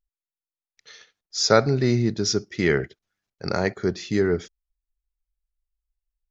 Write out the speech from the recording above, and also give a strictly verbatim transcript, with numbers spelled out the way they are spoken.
Suddenly he disappeared, and I could hear a